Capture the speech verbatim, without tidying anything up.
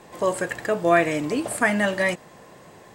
పర్ఫెక్ట్గా బాయిల్ అయింది. ఫైనల్గా